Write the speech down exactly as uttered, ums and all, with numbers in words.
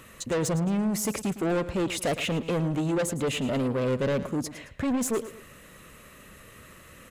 There's a new sixty-four page section in the U S edition anyway that includes previously